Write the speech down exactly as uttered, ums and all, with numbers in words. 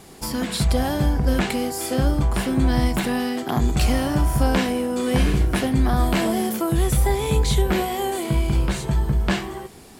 Such delicate silk for my thread. I'm carefully weaving my way for a sanctuary.